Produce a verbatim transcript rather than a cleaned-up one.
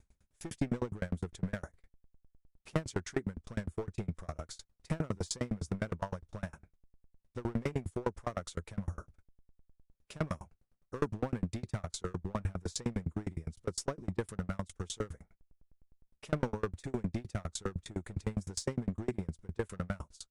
fifty milligrams of turmeric. Cancer Treatment Plan fourteen products, ten are the same as the metabolic plan. The remaining four products are ChemoHerb. Chemo, Herb one and Detox Herb one have the same ingredients but slightly different amounts per serving. Chemo Herb two and Detox Herb two contains the same ingredients but different amounts.